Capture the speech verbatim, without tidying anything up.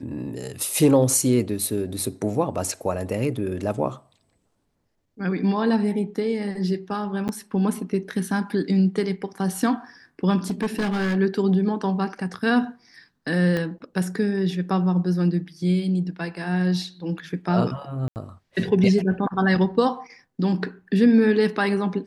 mmh, financier de ce, de ce pouvoir, bah, c'est quoi l'intérêt de, de l'avoir? Ouais, oui, moi, la vérité, euh, j'ai pas vraiment. c'est- Pour moi, c'était très simple, une téléportation pour un petit peu faire euh, le tour du monde en vingt-quatre heures, euh, parce que je vais pas avoir besoin de billets ni de bagages, donc je vais pas Ah, être mais obligée d'attendre à l'aéroport. Donc, je me lève par exemple